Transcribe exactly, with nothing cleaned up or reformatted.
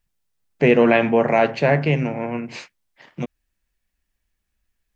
pero la emborracha que no,